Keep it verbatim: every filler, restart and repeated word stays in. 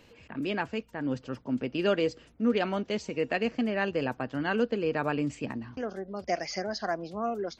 También afecta a nuestros competidores. Nuria Montes, secretaria general de la patronal hotelera valenciana. Los ritmos de reservas ahora mismo los